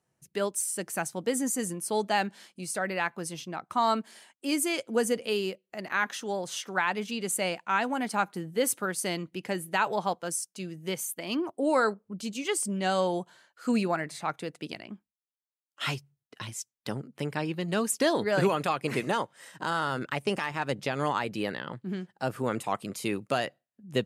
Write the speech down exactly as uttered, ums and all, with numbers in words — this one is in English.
built successful businesses and sold them. You started acquisition dot com. Is it, was it a an actual strategy to say, I want to talk to this person because that will help us do this thing? Or did you just know who you wanted to talk to at the beginning? I I don't think I even know still really? who I'm talking to. No. um, I think I have a general idea now mm-hmm. of who I'm talking to, but the